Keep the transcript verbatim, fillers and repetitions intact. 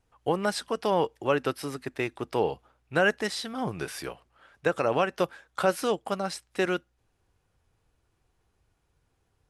同じことを割と続けていくと慣れてしまうんですよ。だから割と数をこなしてる